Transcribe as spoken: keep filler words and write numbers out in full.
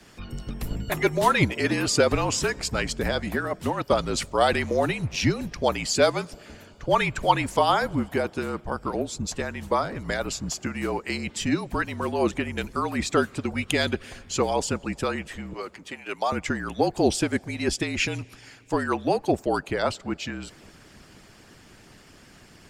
And good morning. It is seven oh six. Nice to have you here up north on this Friday morning, June twenty-seventh, twenty twenty-five. We've got uh, Parker Olson standing by in Madison Studio A two. Brittany Merlot is getting an early start to the weekend, so I'll simply tell you to uh, continue to monitor your local Civic Media station for your local forecast, which is